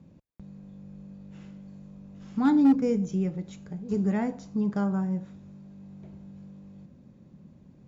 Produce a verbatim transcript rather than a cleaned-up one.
Маленькая девочка, играет Николаев.